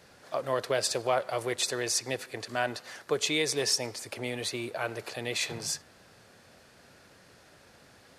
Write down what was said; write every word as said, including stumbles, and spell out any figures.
up northwest of, what, of which there is significant demand. But she is listening to the community and the clinicians.